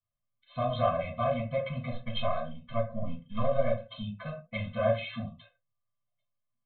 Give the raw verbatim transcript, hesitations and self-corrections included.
Sa usare varie tecniche speciali tra cui l'overhead kick e il drive shoot.